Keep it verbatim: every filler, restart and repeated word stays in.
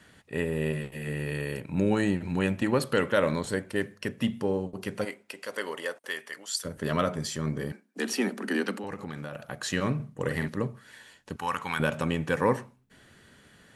eh, muy, muy antiguas, pero claro, no sé qué, qué tipo, qué, ta- qué categoría te, te gusta, te llama la atención de, del cine, porque yo te puedo recomendar acción, por ejemplo, te puedo recomendar también terror,